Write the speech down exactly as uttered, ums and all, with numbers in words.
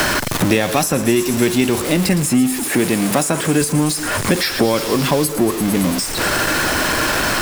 Der Wasserweg wird jedoch intensiv für den Wassertourismus mit Sport- und Hausbooten genutzt.